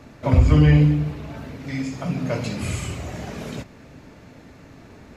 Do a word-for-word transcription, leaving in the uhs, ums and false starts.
consuming this handkerchief.